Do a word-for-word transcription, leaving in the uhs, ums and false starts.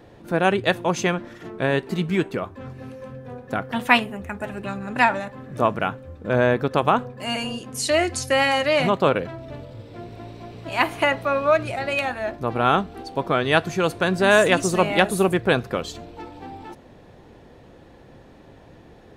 Ferrari F osiem e, Tributio. Tak. Ale fajnie ten kamper wygląda, naprawdę. Dobra. E, gotowa? Ej, trzy, cztery. No to ry. Jadę powoli, ale jadę. Dobra, spokojnie. Ja tu się rozpędzę, ja tu, ja tu zrobię prędkość.